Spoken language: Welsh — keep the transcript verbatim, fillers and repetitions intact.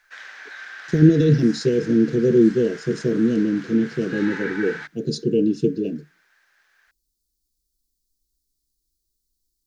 Ffurfiodd ei hamser rhwng cyfarwyddo a pherfformio mewn cynulleidfa myfyrwyr ac ysgrifennu ffuglen.